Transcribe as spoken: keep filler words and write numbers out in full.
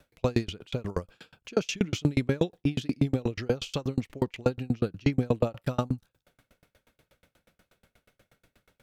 plays, et cetera. Just shoot us an email, easy email address, southern sports legends at gmail dot com.